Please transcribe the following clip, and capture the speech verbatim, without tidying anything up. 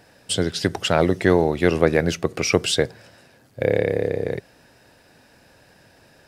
συνέντευξη τύπου ξαναλέω και ο Γιώργος Βαγιαννής που εκπροσώπησε ε,